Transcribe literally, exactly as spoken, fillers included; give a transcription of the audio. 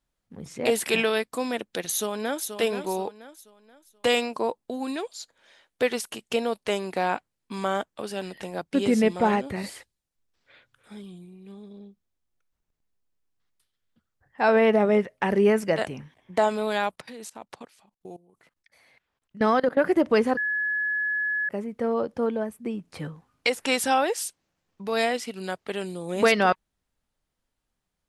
muy Es que cerca. lo de comer personas, tengo, tengo unos, pero es que que no tenga ma, o sea, no tenga No pies y tiene manos. patas. Ay, no. A ver, a ver, Da- arriesgate. dame una pesa, por favor. No, yo creo que te puedes arriesgar. Casi todo, todo lo has dicho. Es que, ¿sabes? Voy a decir una, pero no es Bueno, a- porque